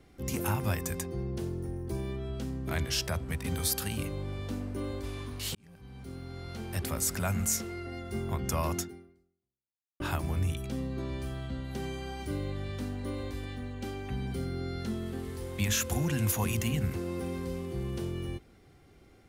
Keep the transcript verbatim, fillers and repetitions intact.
die arbeitet. Eine Stadt mit Industrie. Hier etwas Glanz und dort Harmonie. Wir sprudeln vor Ideen.